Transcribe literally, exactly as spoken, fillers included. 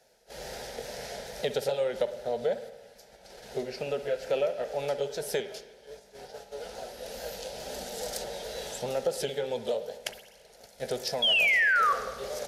এটা সালোয়ারের কাপড় হবে, খুবই সুন্দর পেঁয়াজ কালার। আর ওড়নাটা হচ্ছে সিল্ক, ওড়নাটা সিল্কের মধ্যে হবে। এটা হচ্ছে ওড়নাটা।